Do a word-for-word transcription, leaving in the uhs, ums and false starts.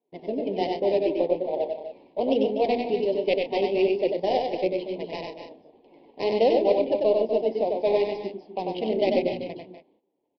மற்றும் இந்த அன்போட decoding product. Only important features get high grades at the recognition mechanism. And uh, what is the purpose of this software and its function in the recognition mechanism?